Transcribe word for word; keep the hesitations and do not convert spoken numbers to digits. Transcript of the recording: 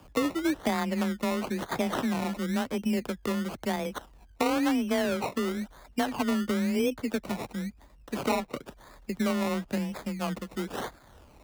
easily found among those whose testimony would not admit of being displayed, or among those who, not having been reared to the custom, deciphered, with many of being advantages.